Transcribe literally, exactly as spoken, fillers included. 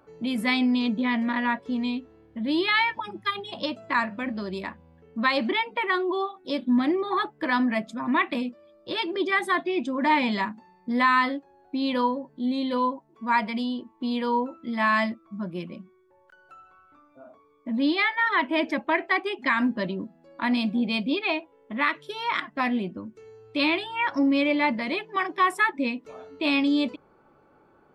ડિઝાઇનને ધ્યાનમાં રાખીને રિયાએ મણકાને એક તાર પર દોર્યા. વાઇબ્રન્ટ રંગો એક મનમોહક ક્રમ રચવા માટે એકબીજા સાથે જોડાયેલા લાલ, પીળો, લીલો, વાદળી, પીળો, લાલ વગેરે. રિયાના હાથે ચપળતાથી કામ કર્યું અને ધીરે ધીરે રાખીએ આકાર લીધો. તેણીએ ઉમેરેલા દરેક મણકા સાથે તેણીએ